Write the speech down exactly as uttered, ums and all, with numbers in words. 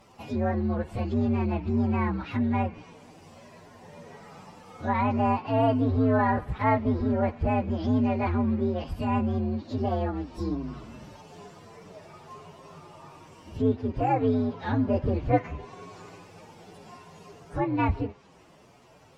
والمرسلين نبينا محمد وعلى آله وأصحابه والتابعين لهم بإحسان إلى يوم الدين. في كتاب عمدة الفقه كنا في